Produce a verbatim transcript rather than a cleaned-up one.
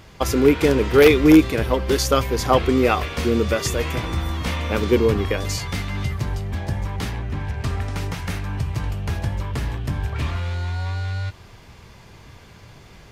Awesome weekend, a great week, and I hope this stuff is helping you out, doing the best I can. Have a good one, you guys.